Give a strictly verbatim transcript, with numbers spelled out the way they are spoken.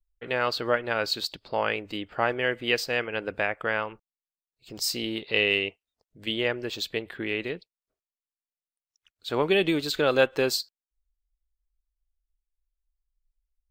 right now. So right now it's just deploying the primary V S M, and in the background you can see a V M that's just been created. So what I'm going to do is just going to let this